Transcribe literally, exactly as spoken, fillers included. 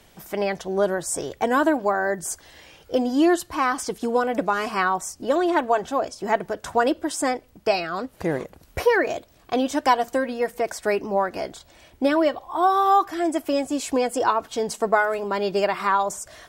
financial literacy. In other words, in years past, if you wanted to buy a house, you only had one choice. You had to put twenty percent down. Period. Period. And you took out a thirty-year fixed rate mortgage. Now we have all kinds of fancy schmancy options for borrowing money to get a house.